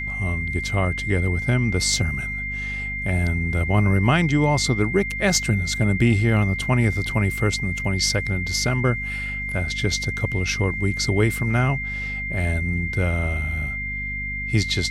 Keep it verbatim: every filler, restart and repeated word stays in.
on guitar together with him, The Sermon. And I want to remind you also that Rick Estrin is going to be here on the twentieth, the twenty-first, and the twenty-second of December. That's just a couple of short weeks away from now. And uh, he's just